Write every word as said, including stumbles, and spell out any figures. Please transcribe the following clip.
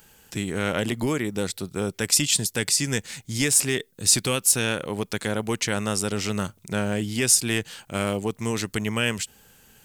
аллегории, да, что токсичность, токсины, если ситуация вот такая рабочая, она заражена, если вот мы уже понимаем, что